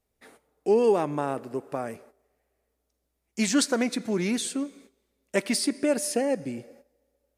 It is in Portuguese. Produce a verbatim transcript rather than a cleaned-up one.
o amado do Pai. E justamente por isso é que se percebe